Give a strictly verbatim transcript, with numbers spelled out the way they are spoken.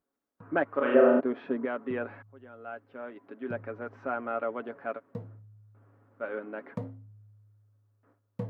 Mekkora jelentőséggel bír, hogyan látja itt a gyülekezet számára, vagy akár be önnek?